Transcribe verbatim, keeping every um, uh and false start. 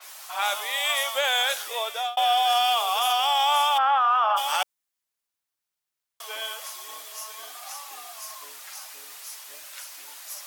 حبیب خدا